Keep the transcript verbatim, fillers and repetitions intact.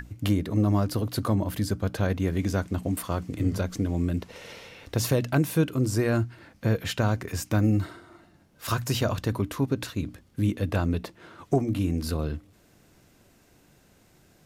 geht, um nochmal zurückzukommen auf diese Partei, die ja wie gesagt nach Umfragen in Sachsen im Moment das Feld anführt und sehr äh, stark ist, dann fragt sich ja auch der Kulturbetrieb, wie er damit umgehen soll.